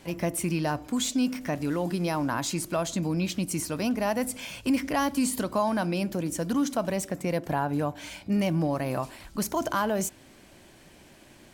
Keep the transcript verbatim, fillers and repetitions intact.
Reka Cirila Pušnik, kardiologinja v naši splošni bolnišnici Slovenj Gradec in hkrati strokovna mentorica društva, brez katere pravijo ne morejo. Gospod Alojz,